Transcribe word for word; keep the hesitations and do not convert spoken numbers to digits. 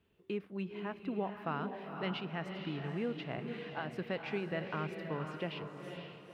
If we have to walk far, then she has to be in a wheelchair. Uh, so Fetri then asked for suggestions.